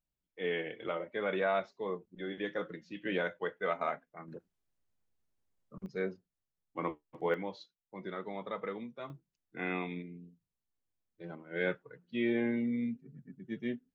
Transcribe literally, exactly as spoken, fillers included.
Eh, la verdad es que daría asco, yo diría que al principio y ya después te vas adaptando. Entonces, bueno, podemos continuar con otra pregunta. Em, déjame ver por aquí.